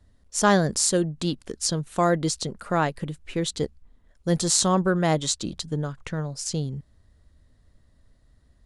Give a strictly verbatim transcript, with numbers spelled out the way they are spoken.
Silence so deep that some far-distant cry could have pierced it lent a somber majesty to the nocturnal scene.